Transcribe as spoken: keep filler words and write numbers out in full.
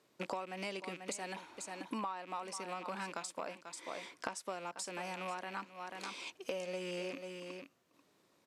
kolmen nelikymppisen maailma oli silloin, kun hän kasvoi, kasvoi lapsena ja nuorena. Eli